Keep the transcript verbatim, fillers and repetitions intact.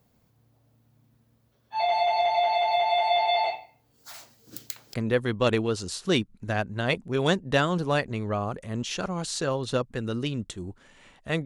And everybody was asleep that night, we went down to Lightning Rod and shut ourselves up in the lean-to and